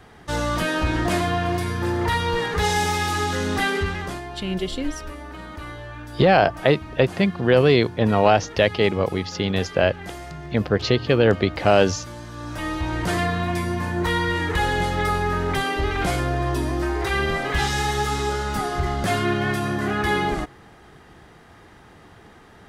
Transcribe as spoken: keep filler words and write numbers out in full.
Change issues? Yeah, I, I think really in the last decade what we've seen is that in particular because